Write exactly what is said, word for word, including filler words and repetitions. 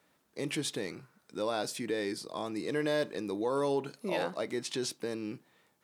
interesting the last few days on the internet, in the world. Yeah. All, like, it's just been